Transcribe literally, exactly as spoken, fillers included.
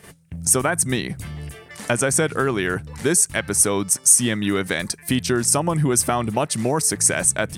So that's me. As I said earlier, this episode's C M U event features someone who has found much more success at the